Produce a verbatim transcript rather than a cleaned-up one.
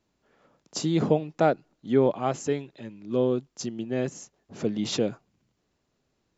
Chee Hong Tat Yeo Ah Seng and Low Jimenez Felicia